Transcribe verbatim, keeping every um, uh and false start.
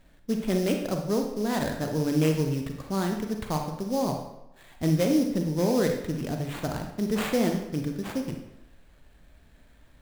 We can make a rope ladder that will enable you to climb to the top of the wall, and then you can lower it to the other side and descend into the city.